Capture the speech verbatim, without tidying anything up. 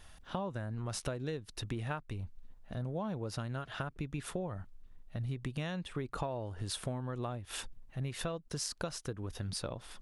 How then must I live to be happy? And why was I not happy before? And he began to recall his former life, and he felt disgusted with himself.